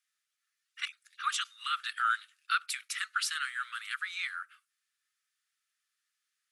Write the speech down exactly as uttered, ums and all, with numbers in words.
Hey, how would you love to earn up to ten percent on your money every year